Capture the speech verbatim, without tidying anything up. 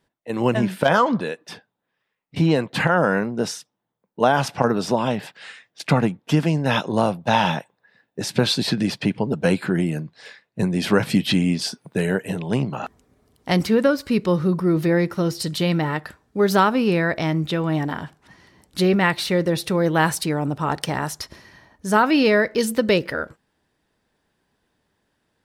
And when and- he found it, he in turn, this last part of his life, started giving that love back, especially to these people in the bakery and, and these refugees there in Lima. And two of those people who grew very close to J Mac were Xavier and Joanna. J Mac shared their story last year on the podcast. Xavier is the baker.